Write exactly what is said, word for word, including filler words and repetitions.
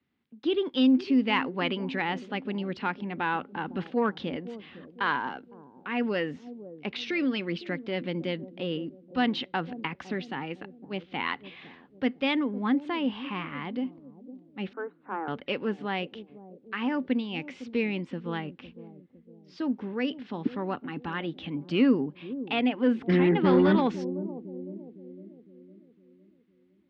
Getting into that wedding dress, like when you were talking about, uh, before kids, uh, I was extremely restrictive and did a bunch of exercise with that. But then once I had my first child, it was like eye-opening experience of like so grateful for what my body can do. And it was kind of a little